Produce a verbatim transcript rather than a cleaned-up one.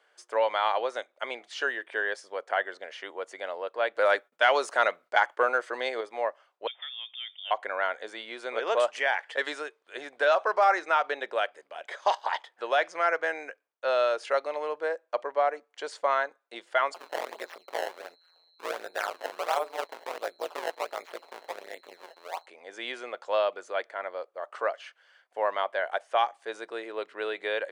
throw them out. I wasn't, I mean, sure, you're curious as what Tiger's going to shoot, what's he going to look like, but like that was kind of back burner for me. It was more what walking around. Is he using well, the? He looks cl- jacked. If he's, he's the upper body's not been neglected, bud. God, the legs might have been uh, struggling a little bit. Upper body just fine. He found some things to get some calls in. In the downform, but I was more concerned like what's he look like on sixteen, seventeen, eighteen walking? Is he using the club as like kind of a, a crutch for him out there? I thought physically he looked really good.